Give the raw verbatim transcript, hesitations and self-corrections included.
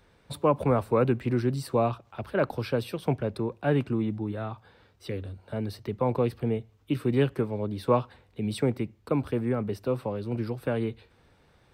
pour la première fois depuis le jeudi soir, après l'accrochage sur son plateau avec Louis Brouillard. Cyril Hanouna ne s'était pas encore exprimé. Il faut dire que vendredi soir, l'émission était comme prévu un best-of en raison du jour férié.